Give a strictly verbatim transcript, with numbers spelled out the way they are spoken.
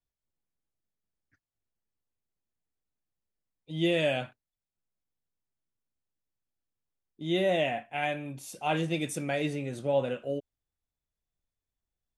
Yeah. Yeah, and I just think it's amazing as well that it all